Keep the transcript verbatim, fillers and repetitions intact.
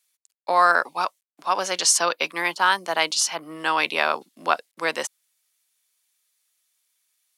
Or what what was I just so ignorant on that I just had no idea what where this